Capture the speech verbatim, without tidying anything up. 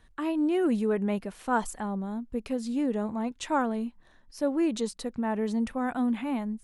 I knew you would make a fuss, Elma, because you don't like Charlie, so we just took matters into our own hands.